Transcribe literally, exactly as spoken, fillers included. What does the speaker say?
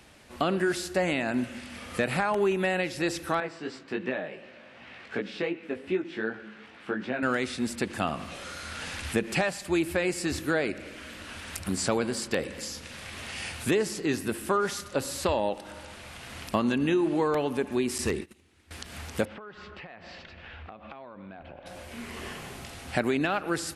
understand that how we manage this crisis today could shape the future for generations to come. The test we face is great, and so are the stakes. This is the first assault on the new world that we see, the first test of our mettle. Had we not responded